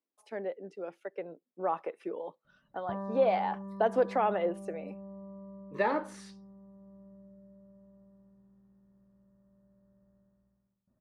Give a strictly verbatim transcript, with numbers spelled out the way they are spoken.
turned it into a freaking rocket fuel. I'm like, yeah, that's what trauma is to me. That's